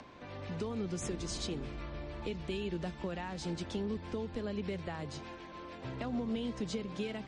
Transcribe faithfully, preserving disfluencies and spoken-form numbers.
Dono do seu destino. Herdeiro da coragem de quem lutou pela liberdade. É o momento de erguer a